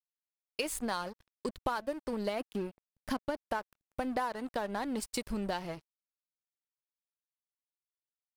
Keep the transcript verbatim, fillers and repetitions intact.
ਇਸ ਨਾਲ ਉਤਪਾਦਨ ਤੋਂ ਲੈ ਕੇ ਖਪਤ ਤੱਕ ਭੰਡਾਰਨ ਕਰਨਾ ਨਿਸ਼ਚਿਤ ਹੁੰਦਾ ਹੈ।